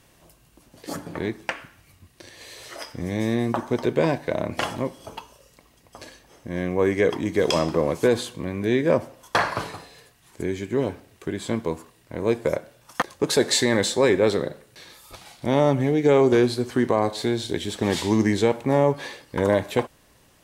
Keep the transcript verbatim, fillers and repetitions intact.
Good. And you put the back on. Nope. And well, you get you get where I'm going with this. And there you go. There's your drawer. Pretty simple. I like that. Looks like Santa's sleigh, doesn't it? Um, here we go. There's the three boxes. They're just gonna glue these up now. And I check.